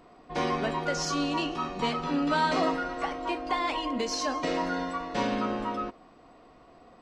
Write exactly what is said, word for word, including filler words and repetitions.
私に電話をかけたいんでしょ。